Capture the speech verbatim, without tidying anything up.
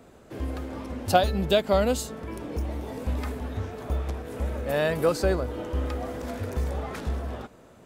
Tighten the deck harness. And go sailing.